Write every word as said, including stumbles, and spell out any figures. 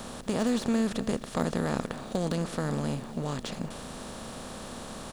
The others moved a bit farther out, holding firmly, watching.